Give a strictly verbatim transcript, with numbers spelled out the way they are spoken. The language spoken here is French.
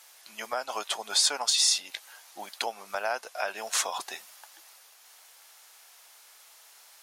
Newman retourne seul en Sicile, où il tombe malade à Leonforte.